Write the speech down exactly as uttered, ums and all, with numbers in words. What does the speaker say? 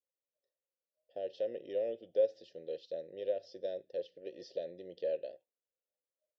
پرچم ایران رو تو دستشون داشتن، میرقصیدن، تشویق ایسلندی میکردن.